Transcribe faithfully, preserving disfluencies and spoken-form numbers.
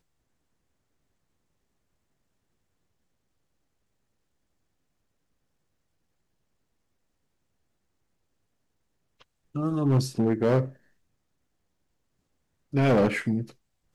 Ah, mas legal. É, eu acho muito.